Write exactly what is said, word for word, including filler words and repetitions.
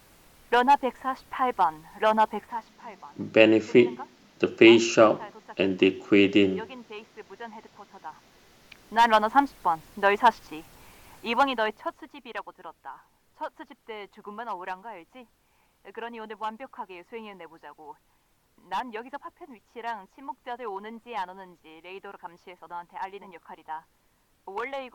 러너 백사십팔 번, 러너 백사십팔 번. Benefit, The Face Shop, and The Quidin. 여긴 베이스 무전 헤드쿼터다. 난 러너 삼십 번, 너희 사십지. 이번이 너의 첫 수집이라고 들었다. 첫 수집 때 조금만 억울한 거 알지? 그러니 오늘 완벽하게 수행해내보자고. 난 여기서 파편 위치랑 침묵자들 오는지 안 오는지 레이더로 감시해서 너한테 알리는 역할이다. 원래 이거